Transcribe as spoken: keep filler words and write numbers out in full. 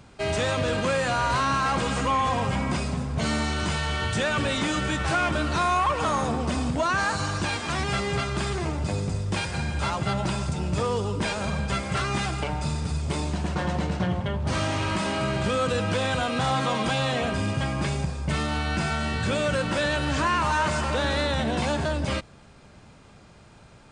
Tell me where I was wrong. Tell me you be coming on home. Why? I want to know now. Could it been another man? Could it been how I stand?